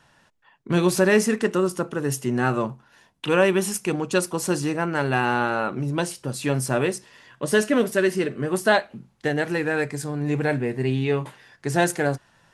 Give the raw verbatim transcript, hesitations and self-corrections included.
Me gustaría decir que todo está predestinado, pero hay veces que muchas cosas llegan a la misma situación, ¿sabes? O sea, es que me gustaría decir, me gusta tener la idea de que es un libre albedrío, que sabes que las